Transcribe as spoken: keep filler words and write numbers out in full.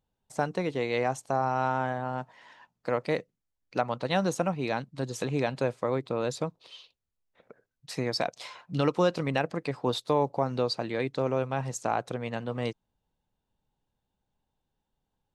bastante que llegué hasta, creo que la montaña donde están los gigantes, donde está el gigante de fuego y todo eso. Sí, o sea, no lo pude terminar porque justo cuando salió y todo lo demás estaba terminando